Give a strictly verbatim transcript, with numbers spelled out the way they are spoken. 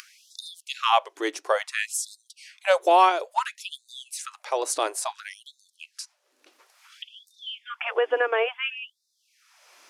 the Harbour Bridge protests. You know, why? What it kind of means for the Palestine Solidarity Movement? Look, it was an amazing